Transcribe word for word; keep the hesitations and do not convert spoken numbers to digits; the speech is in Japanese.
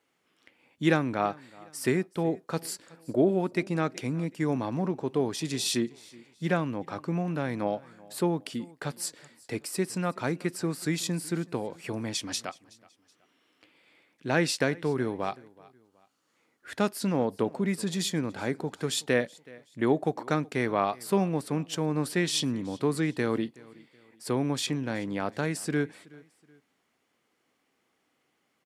イランが正当かつ合法的な権益を守ることを支持し、イランの核問題の早期かつ適切な解決を推進すると表明しました。ライシ大統領は、ふたつの独立自主の大国として両国関係は相互尊重の精神に基づいており、相互信頼に値する